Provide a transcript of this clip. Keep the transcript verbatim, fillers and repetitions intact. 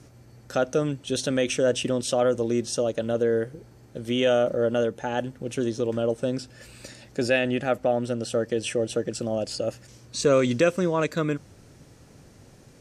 cut them just to make sure that you don't solder the leads to like another via or another pad, which are these little metal things, because then you'd have problems in the circuits, short circuits, and all that stuff. So you definitely want to come in